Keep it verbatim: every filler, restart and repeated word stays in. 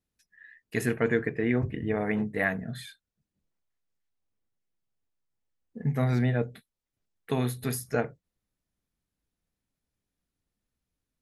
que es el partido que te digo que lleva veinte años. Entonces, mira, t- todo esto está,